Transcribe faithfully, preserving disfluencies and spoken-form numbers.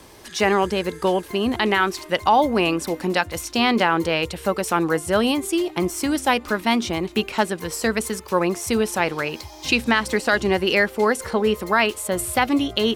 General David Goldfein announced that all wings will conduct a stand-down day to focus on resiliency and suicide prevention because of the service's growing suicide rate. Chief Master Sergeant of the Air Force Khalith Wright says seventy-eight